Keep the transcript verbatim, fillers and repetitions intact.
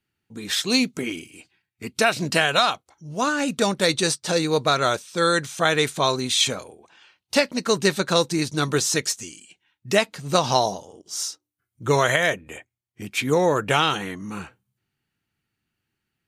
Be sleepy. It doesn't add up. Why don't I just tell you about our third Friday Follies show? Technical difficulties number sixty. Deck the halls. Go ahead. It's your dime.